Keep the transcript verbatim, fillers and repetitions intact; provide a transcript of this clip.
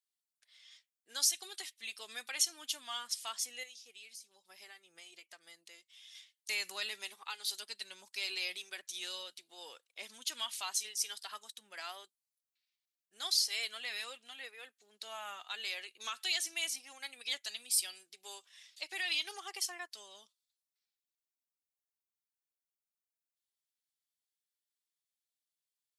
No sé cómo te explico, me parece mucho más fácil de digerir si vos ves el anime directamente. Te duele menos a nosotros que tenemos que leer invertido, tipo, es mucho más fácil si no estás acostumbrado. No sé, no le veo, no le veo el punto a, a leer. Más todavía si me decís que es un anime que ya está en emisión, tipo, esperaría nomás a que salga todo.